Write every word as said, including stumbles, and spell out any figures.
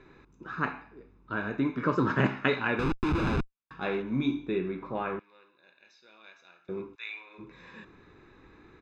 height, I, I think because of my height, I don't think I, I meet the requirement, as well as I don't think